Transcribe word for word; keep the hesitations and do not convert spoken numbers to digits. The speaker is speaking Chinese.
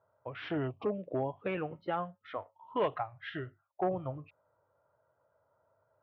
我是中国黑龙江省鹤岗市工农局